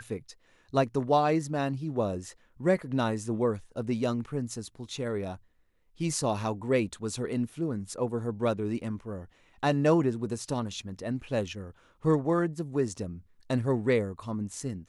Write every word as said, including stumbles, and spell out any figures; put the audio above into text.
perfect. Like the wise man he was, recognized the worth of the young Princess Pulcheria. He saw how great was her influence over her brother the Emperor, and noted with astonishment and pleasure her words of wisdom and her rare common sense.